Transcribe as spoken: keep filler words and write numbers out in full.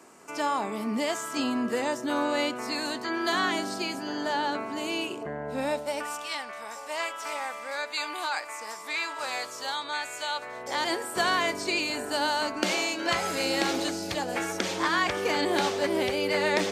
Star in this scene, there's no way to deny she's lovely. Perfect skin, perfect hair, perfumed hearts everywhere. Tell myself that inside she's ugly. Maybe I'm just jealous, I can't help but hate her.